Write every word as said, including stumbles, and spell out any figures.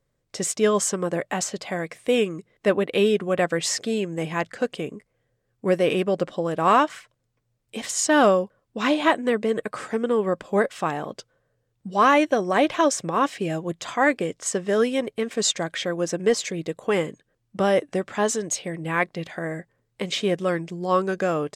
to steal some other esoteric thing that would aid whatever scheme they had cooking. Were they able to pull it off? If so, why hadn't there been a criminal report filed? Why the Lighthouse Mafia would target civilian infrastructure was a mystery to Quinn, but their presence here nagged at her, and she had learned long ago